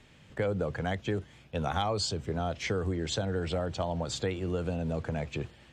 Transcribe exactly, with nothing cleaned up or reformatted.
Code. They'll connect you in the House. If you're not sure who your senators are, tell them what state you live in, and they'll connect you